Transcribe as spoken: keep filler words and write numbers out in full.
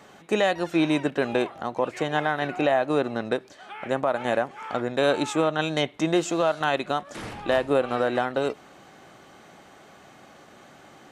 എനിക്ക് lag feel ചെയ്തിട്ടുണ്ട്. കുറച്ച് കഴിഞ്ഞാലാണ് എനിക്ക് ലാഗ് വരുന്നുണ്ട്. അത് ഞാൻ പറഞ്ഞുതരാം. അതിൻ്റെ ഇഷ്യൂ പറഞ്ഞാൽ നെറ്റിൻ്റെ ഇഷ്യൂ കാരണമായിരിക്കാം ലാഗ് വരുന്നത്. അല്ലാണ്ട്